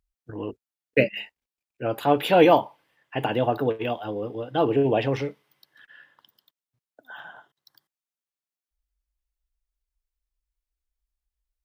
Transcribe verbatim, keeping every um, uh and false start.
然后对，然后他票要，还打电话跟我要，哎，我我那我就玩消失。